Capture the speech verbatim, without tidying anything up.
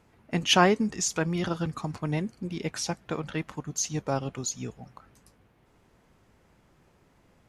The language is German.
Entscheidend ist bei mehreren Komponenten die exakte und reproduzierbare Dosierung.